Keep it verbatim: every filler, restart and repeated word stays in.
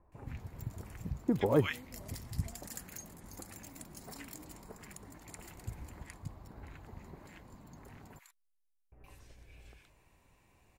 Good boy. Good boy.